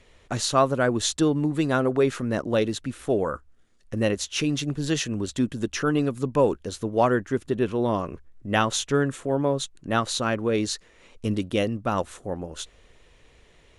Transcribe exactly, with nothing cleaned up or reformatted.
I saw that I was still moving on away from that light as before, and that its changing position was due to the turning of the boat as the water drifted it along, now stern foremost, now sideways, and again bow foremost.